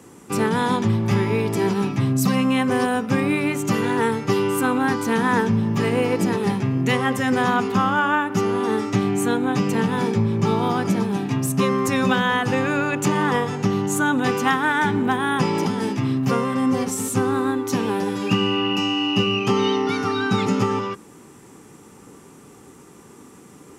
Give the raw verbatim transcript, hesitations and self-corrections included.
Time, free time, swinging the breeze time, summertime, playtime, dance in the park time, summertime, more time, skip to my loo time, summertime, my time, fun in the sun time.